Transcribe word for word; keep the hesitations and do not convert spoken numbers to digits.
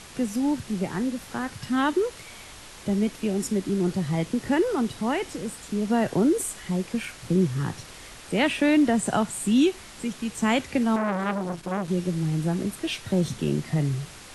gesucht, die wir angefragt haben, damit wir uns mit ihm unterhalten können. Und heute ist hier bei uns Heike Springhardt. Sehr schön, dass auch Sie sich die Zeit genommen haben, bevor wir gemeinsam ins Gespräch gehen können.